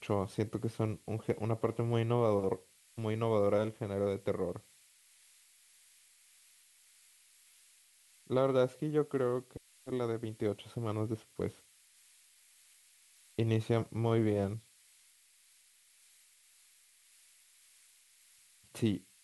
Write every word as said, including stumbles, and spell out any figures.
Yo siento que son un gé- una parte muy innovador, muy innovadora del género de terror. La verdad es que yo creo que la de veintiocho semanas después inicia muy bien. Sí,